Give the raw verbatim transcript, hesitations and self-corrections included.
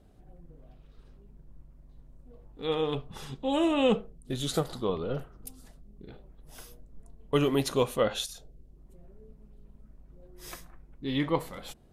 Uh, uh. You just have to go there. Yeah. Or do you want me to go first? Yeah, you go first.